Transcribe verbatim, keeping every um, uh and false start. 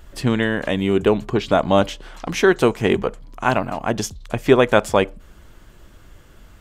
tuner and you don't push that much, I'm sure it's okay, but I don't know. I just I feel like that's like